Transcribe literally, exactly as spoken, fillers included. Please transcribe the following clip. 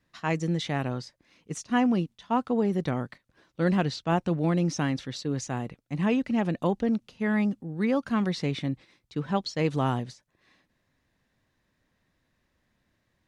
hides in the shadows. It's time we talk away the dark, learn how to spot the warning signs for suicide, and how you can have an open, caring, real conversation to help save lives.